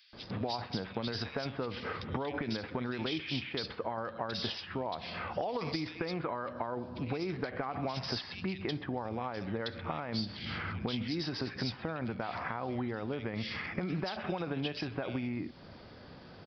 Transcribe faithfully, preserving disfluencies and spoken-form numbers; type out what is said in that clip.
lostness, when there's a sense of brokenness, when relationships are, are distraught. All of these things are, are ways that God wants to speak into our lives. There are times when Jesus is concerned about how we are living, and that's one of the niches that we